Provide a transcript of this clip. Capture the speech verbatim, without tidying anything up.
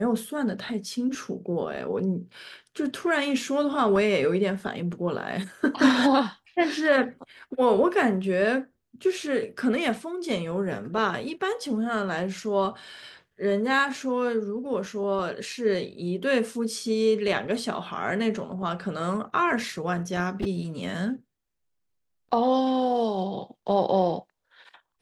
没有算得太清楚过，哎，我你就突然一说的话，我也有一点反应不过来。但是我我感觉就是可能也丰俭由人吧。一般情况下来说，人家说如果说是一对夫妻两个小孩儿那种的话，可能二十万加币一年。哦哦哦，